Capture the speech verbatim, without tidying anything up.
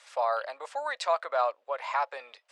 far. And before we talk about what happened